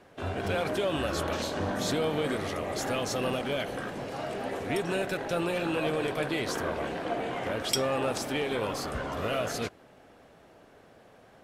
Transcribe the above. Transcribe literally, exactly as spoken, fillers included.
Это Артем нас спас. Все выдержал, остался на ногах. Видно, этот тоннель на него не подействовал. Так что он отстреливался, дрался.